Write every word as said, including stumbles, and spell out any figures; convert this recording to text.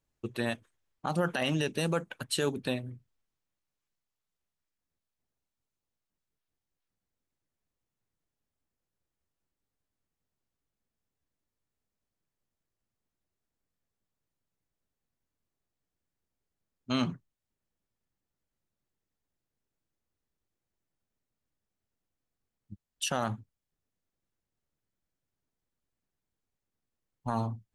होते हैं। हाँ थोड़ा टाइम लेते हैं बट अच्छे उगते हैं। हम्म। अच्छा। हाँ